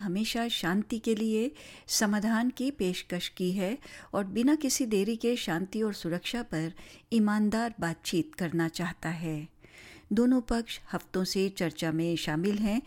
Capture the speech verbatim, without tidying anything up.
हमेशा शांति के लिए समाधान की पेशकश की है और बिना किसी देरी के शांति और सुरक्षा पर ईमानदार बातचीत करना चाहता है। दोनों पक्ष हफ्तों से चर्चा में शामिल हैं